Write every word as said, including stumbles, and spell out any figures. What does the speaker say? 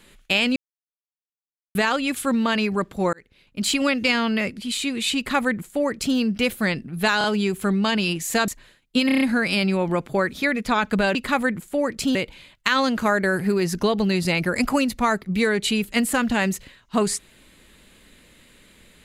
annual value for money report. And she went down, she she covered fourteen different value for money subs in her annual report. Here to talk about, she covered fourteen. Alan Carter, who is global news anchor and Queen's Park bureau chief and sometimes host